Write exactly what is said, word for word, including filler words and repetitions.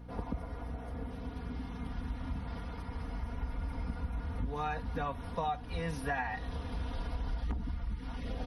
What the fuck is that?